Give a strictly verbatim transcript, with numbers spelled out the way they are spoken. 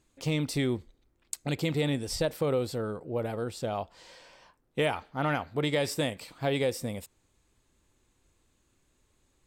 came to when it came to any of the set photos or whatever. So yeah, I don't know. What do you guys think? How do you guys think?